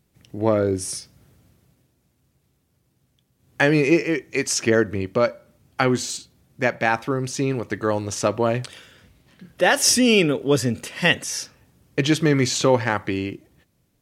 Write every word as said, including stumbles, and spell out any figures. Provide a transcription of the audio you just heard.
was, I mean, it, it, it scared me, but I was, that bathroom scene with the girl in the subway. That scene was intense. It just made me so happy.